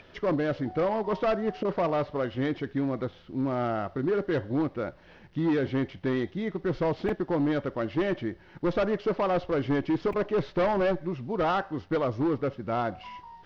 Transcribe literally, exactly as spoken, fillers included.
A gente começa então, eu gostaria que o senhor falasse para a gente aqui uma, das, uma primeira pergunta que a gente tem aqui, que o pessoal sempre comenta com a gente. Gostaria que o senhor falasse para a gente sobre a questão, né, dos buracos pelas ruas da cidade.